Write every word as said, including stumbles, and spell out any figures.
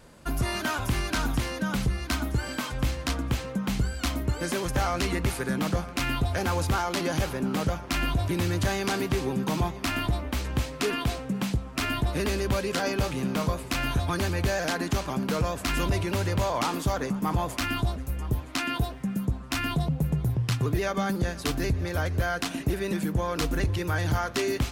They say was down in your different order, and I was smiling your heaven order. Been in time, mommy, they won't come up. And anybody try logging log off. On your make I the chop, I'm dull off. So make you know the ball, I'm sorry, my off. Will be a banya, so take me like that. Even if you born to break in my heart, eh?